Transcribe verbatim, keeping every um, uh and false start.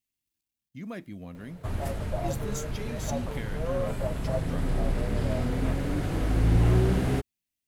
You might be wondering, is this J C character a truck driver?